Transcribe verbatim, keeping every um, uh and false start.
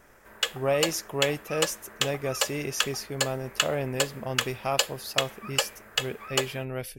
Ray's greatest legacy is his humanitarianism on behalf of Southeast Asian refugees.